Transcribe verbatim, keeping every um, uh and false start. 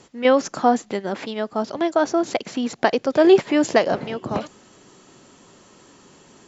male's course than a female course oh my god so sexist but it totally feels like a male course